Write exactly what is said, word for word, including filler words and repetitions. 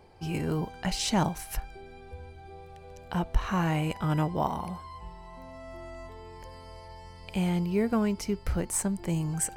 you a shelf up high on a wall. And you're going to put some things